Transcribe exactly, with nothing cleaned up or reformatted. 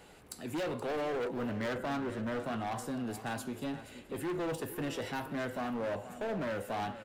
if you have a goal or win a marathon, there's a marathon in Austin this past weekend. If your goal is to finish a half marathon or a whole marathon,